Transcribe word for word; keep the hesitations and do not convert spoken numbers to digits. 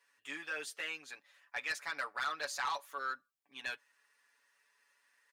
do those things and I guess kind of round us out for, you know,